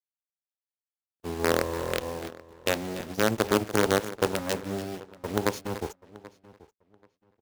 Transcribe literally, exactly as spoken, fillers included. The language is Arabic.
و يعني زي ما أنت بتقول كده دلوقتي كذا نادي سابوه بصمته.